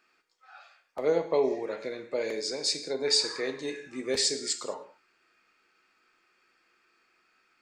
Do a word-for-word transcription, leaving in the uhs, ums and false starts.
Aveva paura che nel paese si credesse che egli vivesse di scrò.